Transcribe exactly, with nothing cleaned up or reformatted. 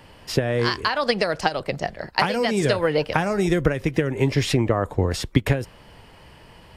say... I, I don't think they're a title contender. I, I think don't that's either. still ridiculous. I don't either, but I think they're an interesting dark horse because